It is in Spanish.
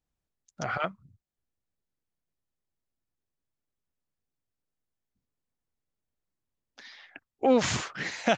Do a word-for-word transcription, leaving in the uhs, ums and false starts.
Ajá. Uf.